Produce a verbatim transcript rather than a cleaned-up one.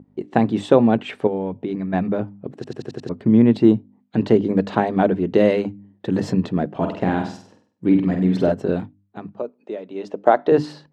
thank you so much for being a member of the community and taking the time out of your day to listen to my podcast, read my newsletter, and put the ideas to practice.